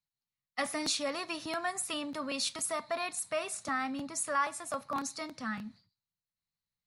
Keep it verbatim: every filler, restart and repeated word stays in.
Essentially, we humans seem to wish to separate space-time into slices of constant time.